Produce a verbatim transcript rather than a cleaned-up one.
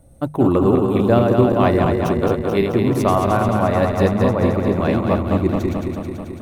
ഉള്ളതോ ഇല്ലാത്തതോ ആയ മനുഷ്യർ ഏറ്റവും സാധാരണമായ ജന്മവൈകല്യമായി വർഗീകരിച്ചിരിക്കുന്നു.